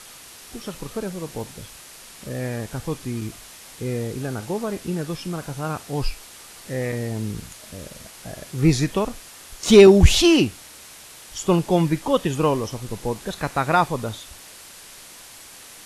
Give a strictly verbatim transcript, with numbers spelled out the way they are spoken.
που σας προσφέρει αυτό το podcast. Ε, καθότι ε, η Λένα Γκόβαρη είναι εδώ σήμερα καθαρά ως ε, ε, ε, visitor και ουχή στον κομβικό της ρόλο σε αυτό το podcast, καταγράφοντας